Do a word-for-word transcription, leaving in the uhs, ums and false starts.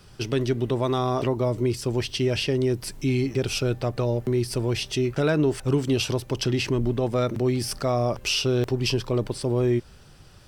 Już będzie budowana droga w miejscowości Jasieniec i pierwszy etap do miejscowości Helenów. Również rozpoczęliśmy budowę boiska przy publicznej szkole podstawowej.